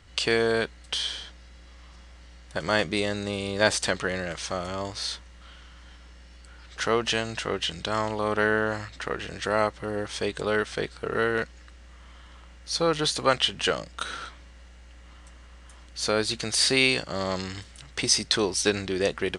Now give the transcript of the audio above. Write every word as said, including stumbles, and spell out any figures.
kit. That might be in the, that's temporary internet files. Trojan, Trojan downloader, Trojan dropper, fake alert, fake alert. So just a bunch of junk. So as you can see, um, P C Tools didn't do that great